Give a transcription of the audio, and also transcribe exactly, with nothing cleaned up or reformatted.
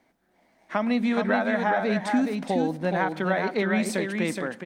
How many of you would rather have a tooth pulled than have to write a research paper?